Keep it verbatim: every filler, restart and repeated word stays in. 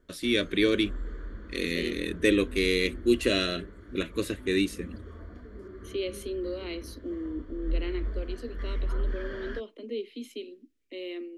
así a priori Sí, eh, de lo que escucha, de las cosas que dice, ¿no? sí, es sin duda es un, un gran actor. Y eso que estaba pasando por un momento bastante difícil. Eh,